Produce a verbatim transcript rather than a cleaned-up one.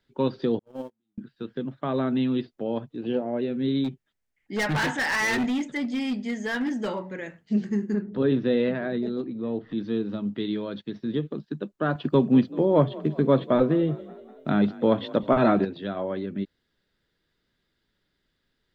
com o seu hobby, se você não falar nenhum esporte, já olha meio... Já passa, a lista de, de exames dobra. Pois é, aí eu, igual eu fiz o exame periódico esses dias, eu falei, você tá, pratica algum esporte? O que você gosta de fazer? Ah, esporte tá parado, já olha meio...